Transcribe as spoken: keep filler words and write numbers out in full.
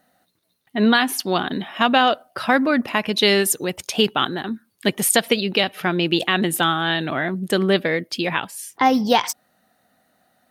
And last one, how about cardboard packages with tape on them? Like the stuff that you get from maybe Amazon or delivered to your house? Uh, yes.